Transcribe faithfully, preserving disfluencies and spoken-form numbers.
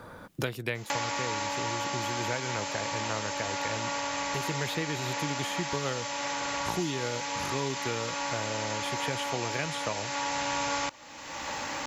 Dat je denkt van oké, okay, hoe, hoe zullen zij er nou, ki- nou naar kijken? En weet je, Mercedes is natuurlijk een super goede, grote, uh, succesvolle renstal.